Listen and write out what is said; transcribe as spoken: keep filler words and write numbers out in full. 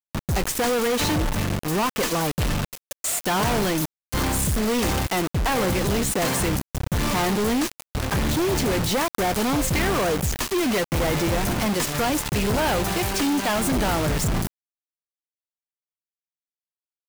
Acceleration, rocket-like. Styling, sleek and elegantly sexy. Handling, akin to a jackrabbit on steroids. You get the idea, and is priced below fifteen thousand dollars.